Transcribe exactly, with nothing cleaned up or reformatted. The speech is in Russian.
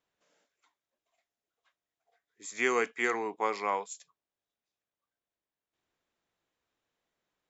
сделай первую пожалуйста